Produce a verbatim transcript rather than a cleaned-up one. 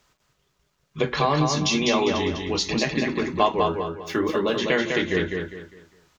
The Khan's genealogy was connected with Babur through a legendary figure.